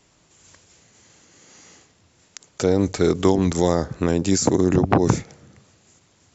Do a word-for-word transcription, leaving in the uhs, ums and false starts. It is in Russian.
тнт дом два найди свою любовь